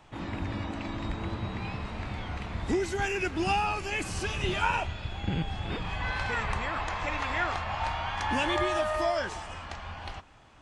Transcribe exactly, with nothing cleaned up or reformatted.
Who's ready to blow this city up? Can't even hear him. Can't even hear him. Let me be the first.